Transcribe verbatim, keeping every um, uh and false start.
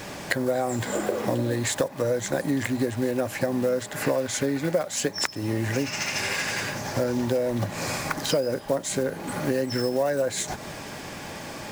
come round on the stock birds. That usually gives me enough young birds to fly the season, about sixty usually. And um, so that once the, the eggs are away, they